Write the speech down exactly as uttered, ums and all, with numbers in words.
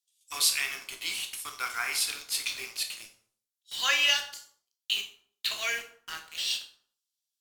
Aus einem Gedicht von der Reisel Ziglinski. Heuert in Toll angeschaut.